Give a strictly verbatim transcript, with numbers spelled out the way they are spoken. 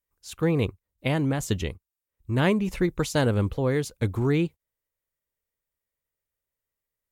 screening, and messaging. ninety-three percent of employers agree